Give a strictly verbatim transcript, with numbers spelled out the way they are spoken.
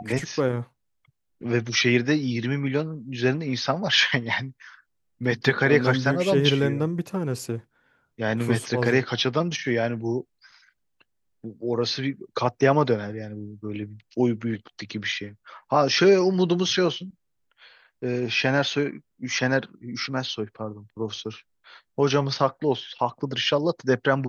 Küçük Net. bayağı. Ve bu şehirde yirmi milyon üzerinde insan var şu an yani. Metrekareye Dünyanın kaç en tane büyük adam düşüyor? şehirlerinden bir tanesi. Yani Nüfus metrekareye bazlı. kaç adam düşüyor? Yani bu, bu orası bir katliama döner yani, bu böyle bir oy büyüklükteki bir şey. Ha şöyle umudumuz şey olsun. Ee, Şener Soy, Şener Üşümezsoy pardon, profesör. Hocamız haklı olsun. Haklıdır inşallah da deprem